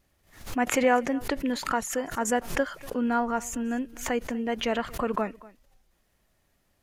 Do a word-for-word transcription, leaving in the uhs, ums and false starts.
Материалдын түп нускасы Азаттык уналгасынын сайтында жарык көргөн.